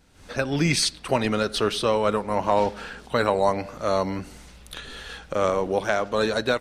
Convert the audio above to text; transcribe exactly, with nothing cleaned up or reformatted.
At least twenty minutes or so. I don't know how quite how long um, uh, we'll have, but I, I definitely